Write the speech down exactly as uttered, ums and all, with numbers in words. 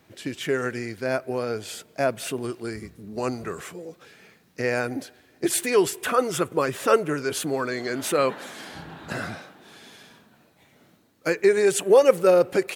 to Charity. That was absolutely wonderful. And it steals tons of my thunder this morning, and so it is one of the